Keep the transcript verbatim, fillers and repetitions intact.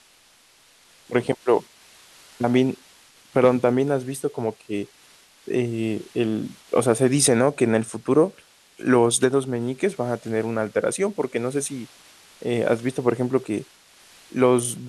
Por ejemplo, también, perdón, también has visto como que eh, el, o sea, se dice, ¿no? Que en el futuro los dedos meñiques van a tener una alteración, porque no sé si eh, has visto, por ejemplo, que los